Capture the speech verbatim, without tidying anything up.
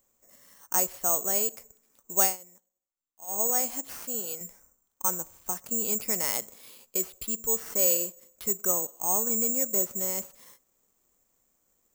I felt like when all I have seen on the fucking internet is people say to go all in in your business,